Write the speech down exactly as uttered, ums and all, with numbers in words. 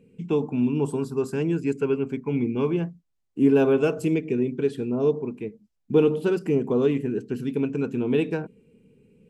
como unos once doce años, y esta vez me fui con mi novia, y la verdad sí me quedé impresionado porque, bueno, tú sabes que en Ecuador y específicamente en Latinoamérica,